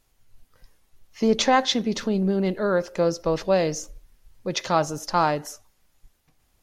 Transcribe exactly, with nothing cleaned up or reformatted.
The attraction between Moon and Earth goes both ways, which causes tides.